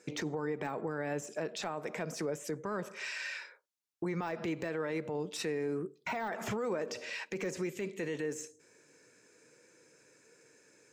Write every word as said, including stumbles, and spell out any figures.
to worry about, whereas a child that comes to us through birth, we might be better able to parent through it because we think that it is